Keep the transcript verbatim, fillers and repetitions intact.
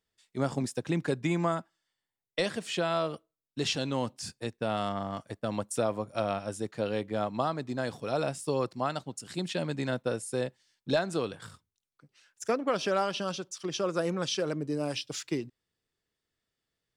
אם אנחנו מסתכלים קדימה, איך אפשר לשנות את, ה, את המצב הזה כרגע, מה המדינה יכולה לעשות, מה אנחנו צריכים שהמדינה תעשה, לאן זה הולך? אז קודם כל, השאלה הראשונה שצריך לשאול זה, האם למדינה יש תפקיד?